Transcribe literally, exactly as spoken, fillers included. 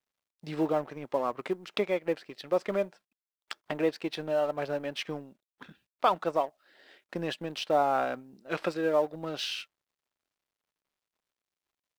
divulgar um bocadinho a palavra. O que, que é que é a Graves Kitchen? Basicamente, a Graves Kitchen é nada mais nada menos que um, pá, um casal que neste momento está a fazer algumas